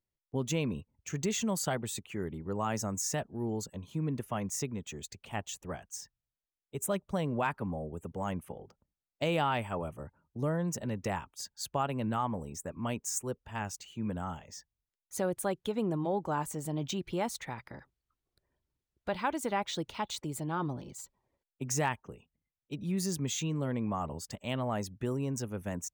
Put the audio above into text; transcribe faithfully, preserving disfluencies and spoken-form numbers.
Well, Jamie, traditional cybersecurity relies on set rules and human-defined signatures to catch threats. It's like playing whack-a-mole with a blindfold. A I, however, learns and adapts, spotting anomalies that might slip past human eyes. So it's like giving the mole glasses and a G P S tracker. But how does it actually catch these anomalies? Exactly. It uses machine learning models to analyze billions of events